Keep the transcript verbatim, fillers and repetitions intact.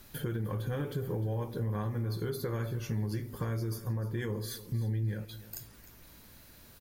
für den Alternative Award im Rahmen des österreichischen Musikpreises Amadeus nominiert.